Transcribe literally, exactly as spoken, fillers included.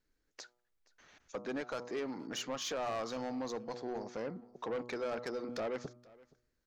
فالدنيا كانت ايه مش ماشية زي ما هم ظبطوها، فاهم؟ وكمان كده كده انت عارف